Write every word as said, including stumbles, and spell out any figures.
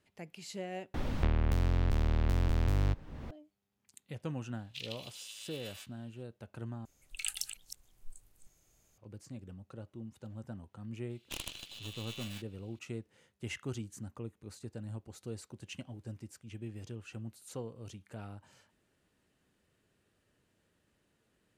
Takže... Je to možné, jo, asi je jasné, že Tucker má obecně k demokratům v tenhle ten okamžik, že tohle to nejde vyloučit. Těžko říct, nakolik prostě ten jeho postoj je skutečně autentický, že by věřil všemu, co říká.